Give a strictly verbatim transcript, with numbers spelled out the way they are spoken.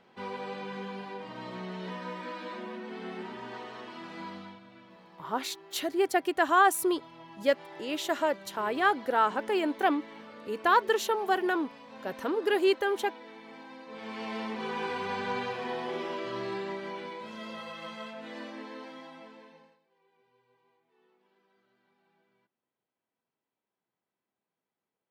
आश्चर्यचकितः अस्मि यत् एषः छायाग्राहकयन्त्रम् एतादृशं वर्णं कथं ग्रहीतुं शक्नोति।